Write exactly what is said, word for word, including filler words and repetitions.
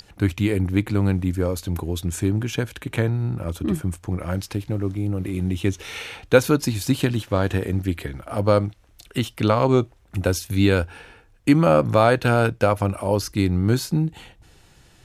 durch die Entwicklungen, die wir aus dem großen Filmgeschäft kennen, also die mhm. fünf Punkt eins Technologien und ähnliches. Das wird sich sicherlich weiterentwickeln. Aber ich glaube, dass wir immer weiter davon ausgehen müssen,